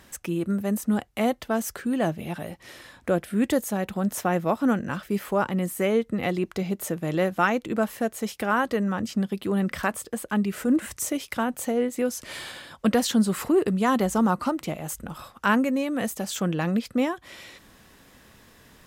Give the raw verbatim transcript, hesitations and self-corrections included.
geben, wenn es nur etwas kühler wäre. Dort wütet seit rund zwei Wochen und nach wie vor eine selten erlebte Hitzewelle. Weit über vierzig Grad, in manchen Regionen kratzt es an die fünfzig Grad Celsius. Und das schon so früh im Jahr, der Sommer kommt ja erst noch. Angenehm ist das schon lang nicht mehr.